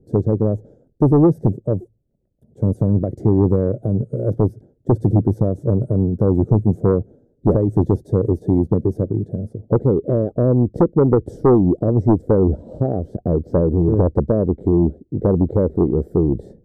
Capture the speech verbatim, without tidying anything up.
to take it off. There's a risk of, of transferring bacteria there, and I suppose just to keep yourself and, and those you're cooking for yeah. safe is just to, is to use maybe a separate utensil. Okay, uh, on tip number three, obviously it's very hot outside when you've got the barbecue, you've got to be careful with your food.